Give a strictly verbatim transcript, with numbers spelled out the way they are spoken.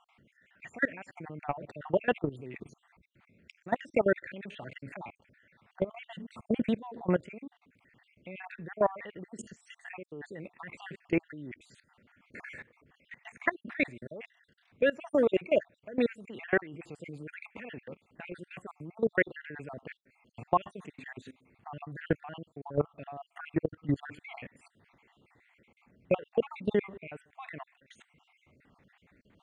I started asking them about what metros they use. And I discovered a kind of shocking fact. I only had twenty people on the team, and there are at least six metros in active daily use. It's kind of crazy, right? But it's also really good. That means that the Azure ecosystem is really competitive. That means there's some really great vendors out there with lots of features um, that are designed for uh, your user experience. But what do we do as plugin authors?